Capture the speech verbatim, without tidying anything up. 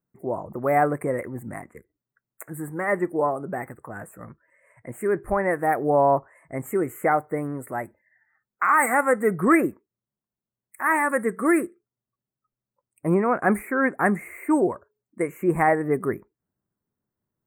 wall. The way I look at it, it was magic. There's this magic wall in the back of the classroom, and she would point at that wall, and she would shout things like, I have a degree. I have a degree. And you know what? I'm sure, I'm sure that she had a degree.